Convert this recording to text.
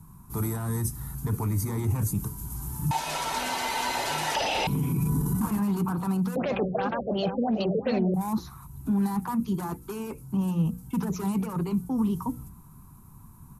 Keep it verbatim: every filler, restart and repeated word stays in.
autoridades de policía y ejército. Bueno, en el departamento de Bogotá en este momento tenemos una cantidad de eh, situaciones de orden público